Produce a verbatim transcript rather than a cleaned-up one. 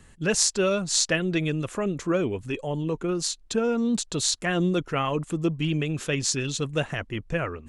Lester, standing in the front row of the onlookers, turned to scan the crowd for the beaming faces of the happy parents.